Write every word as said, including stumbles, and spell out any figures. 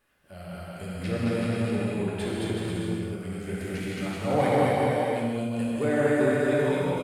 uh, in Germany in World War Two, living as refugees, not knowing